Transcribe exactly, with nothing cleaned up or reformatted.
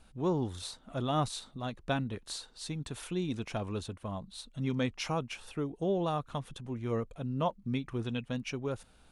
Wolves, alas, like bandits, seem to flee the traveller's advance, and you may trudge through all our comfortable Europe and not meet with an adventure worth